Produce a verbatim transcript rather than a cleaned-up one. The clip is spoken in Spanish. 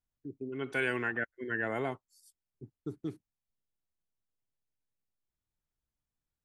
Si no, no estaría una, ca- una a cada lado.